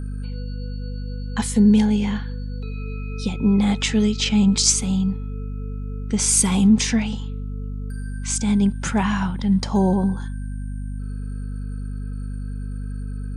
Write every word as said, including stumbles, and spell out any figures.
A familiar, yet naturally changed scene. The same tree, standing proud and tall.